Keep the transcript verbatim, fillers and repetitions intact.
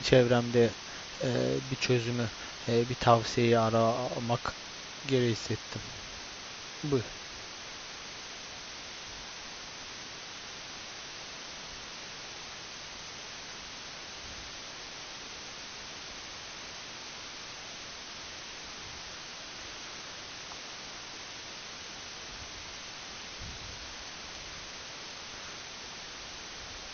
çevremde e, bir çözümü, e, bir tavsiyeyi aramak gereği hissettim. Buyur.